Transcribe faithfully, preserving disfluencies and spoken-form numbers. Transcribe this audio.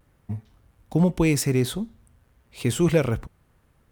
¿Cómo puede ser eso? Jesús le respondió: